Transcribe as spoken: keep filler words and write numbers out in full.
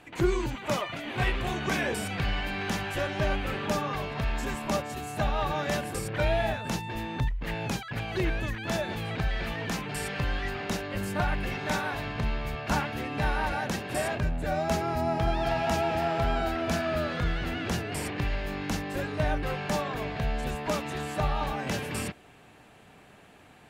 Cool the maple risk. Tell everyone just what you saw is the best. Leave the rest. It's hockey night, hockey night in Canada. Tell everyone just what you saw is